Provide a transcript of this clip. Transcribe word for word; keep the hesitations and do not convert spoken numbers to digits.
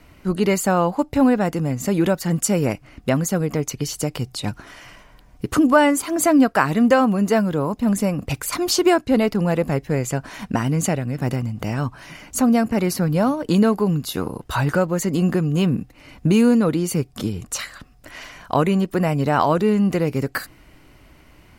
독일에서 호평을 받으면서 유럽 전체에 명성을 떨치기 시작했죠. 풍부한 상상력과 아름다운 문장으로 평생 백삼십여 편의 동화를 발표해서 많은 사랑을 받았는데요. 성냥팔이 소녀, 인어공주, 벌거벗은 임금님, 미운 오리 새끼, 참 어린이뿐 아니라 어른들에게도 큰